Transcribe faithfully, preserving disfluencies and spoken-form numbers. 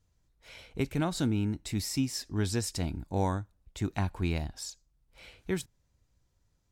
It can also mean to cease resisting or to acquiesce. Here's